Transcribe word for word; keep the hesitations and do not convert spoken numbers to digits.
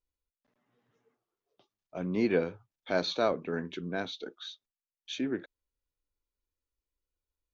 Anita passed out during gymnastics. She recovered.